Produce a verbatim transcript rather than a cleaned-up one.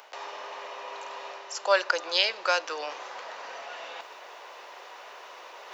сколько дней в году